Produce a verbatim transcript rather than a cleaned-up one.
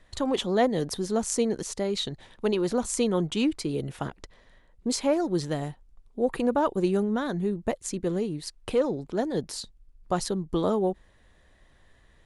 Tom Mitchell Leonard's was last seen at the station, when he was last seen on duty, in fact. Miss Hale was there, walking about with a young man who, Betsy believes, killed Leonard's by some blow or...